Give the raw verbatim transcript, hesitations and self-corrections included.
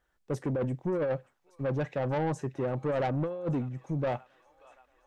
Parce que bah du coup, euh, on va dire qu'avant c'était un peu à la mode et que du coup bah